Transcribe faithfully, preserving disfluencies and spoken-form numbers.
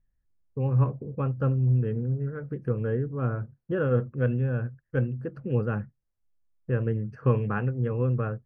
Đúng rồi, họ cũng quan tâm đến các thị trường đấy, và nhất là gần như là gần kết thúc mùa giải thì là mình thường bán được nhiều hơn, và